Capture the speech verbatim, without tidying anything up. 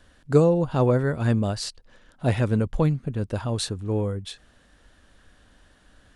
Go, however, I must. I have an appointment at the House of Lords.